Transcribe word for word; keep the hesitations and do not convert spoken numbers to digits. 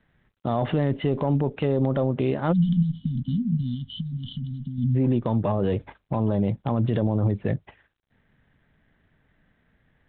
অফলাইনের চেয়ে কমপক্ষে মোটামুটি আমি রিলি কম পাওয়া যায় অনলাইনে, আমার যেটা মনে হয়েছে।